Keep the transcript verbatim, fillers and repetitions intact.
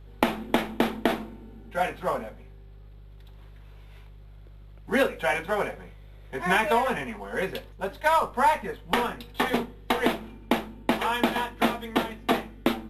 Try to throw it at me. Really, try to throw it at me. It's not going anywhere, is it? Let's go. Practice. One, two, three. I'm not dropping my stick.